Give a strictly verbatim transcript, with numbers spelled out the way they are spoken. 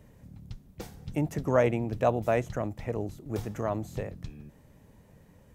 integrating the double bass drum pedals with the drum set.